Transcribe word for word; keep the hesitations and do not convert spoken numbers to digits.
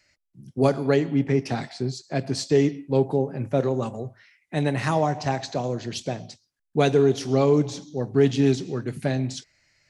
what rate we pay taxes at the state, local, and federal level, and then how our tax dollars are spent, whether it's roads or bridges or defense